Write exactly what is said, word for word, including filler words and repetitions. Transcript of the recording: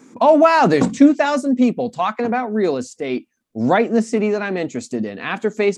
Oh, wow, there's two thousand people talking about real estate right in the city that I'm interested in. After Facebook